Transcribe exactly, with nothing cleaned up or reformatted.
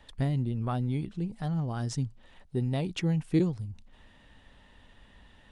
spend in minutely analyzing the nature and feeling